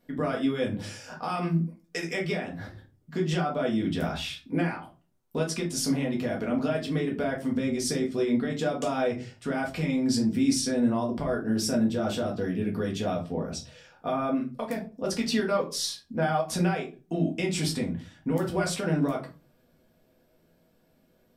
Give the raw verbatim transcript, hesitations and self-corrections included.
We brought you in. Um, again, good job by you, Josh. Now, let's get to some handicapping. I'm glad you made it back from Vegas safely, and great job by DraftKings and VSiN and all the partners sending Josh out there. He did a great job for us. Um, okay, let's get to your notes. Now, tonight, ooh, interesting. Northwestern and Ruck.